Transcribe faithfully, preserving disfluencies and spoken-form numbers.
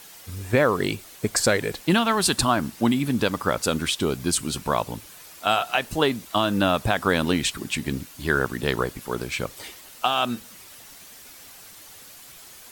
very excited. You know, there was a time when even Democrats understood this was a problem. Uh, I played on uh, Pat Gray Unleashed, which you can hear every day right before this show. Um,